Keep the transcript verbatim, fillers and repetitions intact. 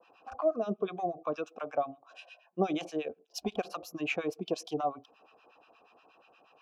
Прикольно, он по-любому пойдет в программу. Ну, если спикер, собственно, еще и спикерские навыки.